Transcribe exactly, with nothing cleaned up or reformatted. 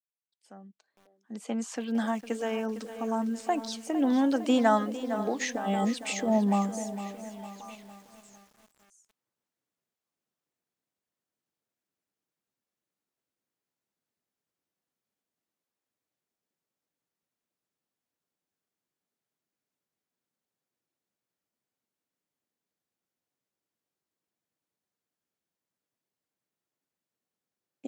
Hani, senin sırrın herkese yayıldı falan desen kimsenin umurunda değil, anladın mı? Boş ver yani hiçbir şey olmaz.